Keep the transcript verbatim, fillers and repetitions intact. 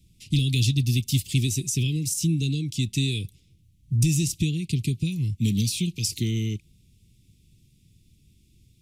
Il a engagé des détectives privés. C'est, c'est vraiment le signe d'un homme qui était euh, désespéré quelque part. Mais bien sûr, parce que